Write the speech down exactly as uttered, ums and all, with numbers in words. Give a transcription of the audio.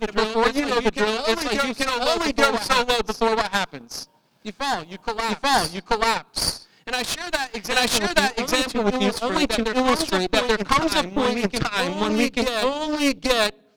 before you know, you can only go, you can only go so low before what happens? You fall. You collapse. You fall. You collapse. And I share that example, and I share that example with you only to illustrate that there comes a point in time when we can only get